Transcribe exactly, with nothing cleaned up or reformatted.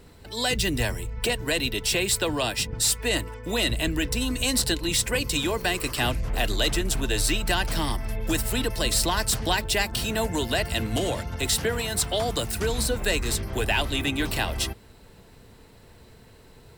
Legendary. Get ready to chase the rush, spin, win, and redeem instantly straight to your bank account at legends with a z dot com. With free-to-play slots, blackjack, keno, roulette, and more, experience all the thrills of Vegas without leaving your couch.